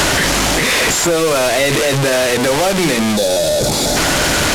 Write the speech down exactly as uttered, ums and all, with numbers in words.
So uh, and and uh, and the one in the